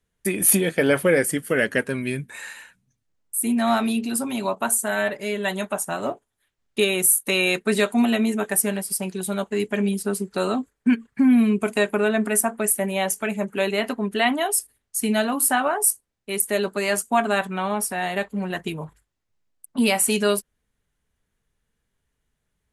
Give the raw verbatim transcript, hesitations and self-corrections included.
Sí, sí, ojalá fuera así por acá también. Sí, no, a mí incluso me llegó a pasar el año pasado que este, pues yo acumulé mis vacaciones, o sea, incluso no pedí permisos y todo, porque de acuerdo a la empresa, pues tenías, por ejemplo, el día de tu cumpleaños, si no lo usabas, este, lo podías guardar, ¿no? O sea, era acumulativo. Y así dos